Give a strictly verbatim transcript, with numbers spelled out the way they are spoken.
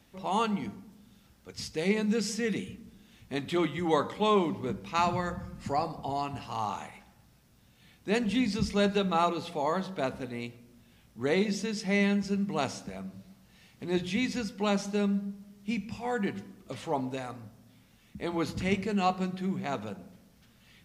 upon you, but stay in this city until you are clothed with power from on high." Then Jesus led them out as far as Bethany, raised his hands and blessed them. And as Jesus blessed them, he parted from them and was taken up into heaven.